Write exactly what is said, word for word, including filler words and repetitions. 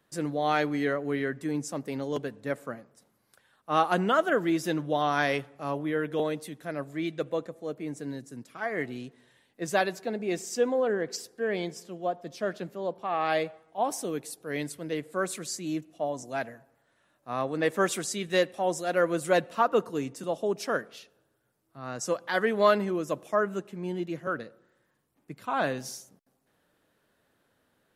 reason why we are we are doing something a little bit different. Uh, another reason why uh, we are going to kind of read the book of Philippians in its entirety is that it's going to be a similar experience to what the church in Philippi also experienced when they first received Paul's letter. Uh, when they first received it, Paul's letter was read publicly to the whole church. Uh, so everyone who was a part of the community heard it, because